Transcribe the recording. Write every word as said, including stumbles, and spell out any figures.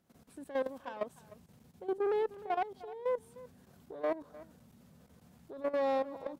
This is our little house. Isn't it precious? Little, little um, old